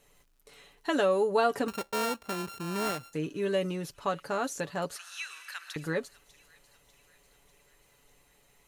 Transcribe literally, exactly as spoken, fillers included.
Hello, welcome to All Points North, the U L A News podcast that helps you come to grips